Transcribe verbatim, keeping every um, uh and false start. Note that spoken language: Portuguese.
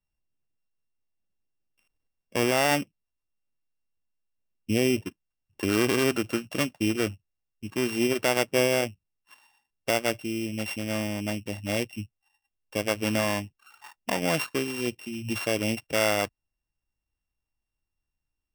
Olá, e aí? Tudo, tudo tranquilo. Inclusive, eu tava até, tava aqui mexendo na internet, tava vendo algumas coisas aqui diferentes pra